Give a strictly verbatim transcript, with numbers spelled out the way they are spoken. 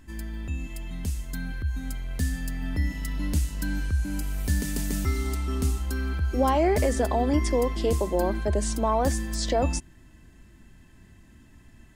Wire is the only tool capable for the smallest strokes